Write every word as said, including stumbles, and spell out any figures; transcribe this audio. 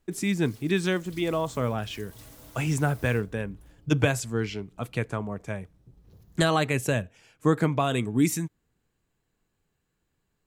Good season. He deserved to be an all-star last year. But he's not better than the best version of Ketel Marte. Now, like I said, if we're combining recent